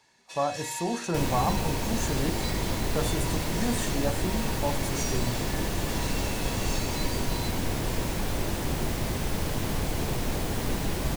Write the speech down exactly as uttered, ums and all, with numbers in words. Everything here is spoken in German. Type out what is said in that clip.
war es so schön warm und kuschelig, dass es Tobias schwerfiel, aufzustehen.